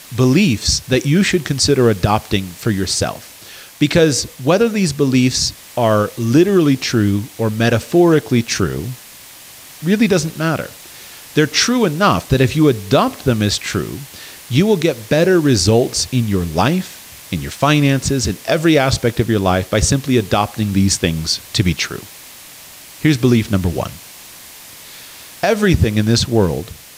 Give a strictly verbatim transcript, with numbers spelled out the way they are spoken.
beliefs that you should consider adopting for yourself. Because whether these beliefs are literally true or metaphorically true really doesn't matter. They're true enough that if you adopt them as true, you will get better results in your life, in your finances, in every aspect of your life by simply adopting these things to be true. Here's belief number one. Everything in this world